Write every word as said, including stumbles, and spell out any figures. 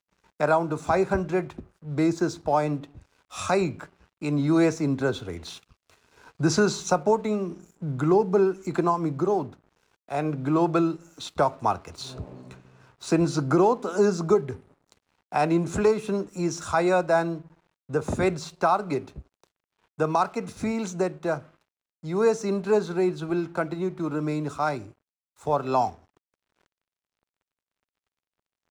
around five hundred basis point hike in U S interest rates. This is supporting global economic growth and global stock markets. Since growth is good and inflation is higher than the Fed's target, the market feels that uh, U S interest rates will continue to remain high for long.